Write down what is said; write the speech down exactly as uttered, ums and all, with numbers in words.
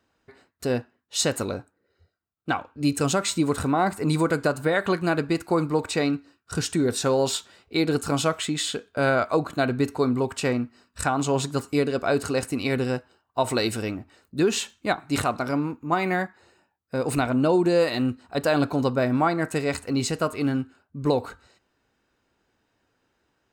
te settelen. Nou, die transactie die wordt gemaakt en die wordt ook daadwerkelijk naar de Bitcoin blockchain gestuurd. Zoals eerdere transacties uh, ook naar de Bitcoin blockchain gaan, zoals ik dat eerder heb uitgelegd in eerdere afleveringen. Dus ja, die gaat naar een miner uh, of naar een node en uiteindelijk komt dat bij een miner terecht en die zet dat in een blok.